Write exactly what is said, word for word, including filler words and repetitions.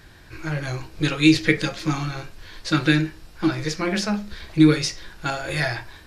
I don't know, Middle East picked up phone or something. I'm like, this Microsoft? Anyways, uh, yeah.